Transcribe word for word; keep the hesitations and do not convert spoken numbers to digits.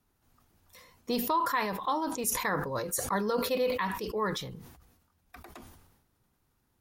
The foci of all of these paraboloids are located at the origin.